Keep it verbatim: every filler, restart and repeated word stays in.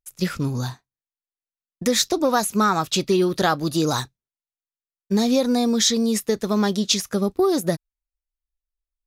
Стряхнула. «Да чтобы вас мама в четыре утра будила!» Наверное, машинист этого магического поезда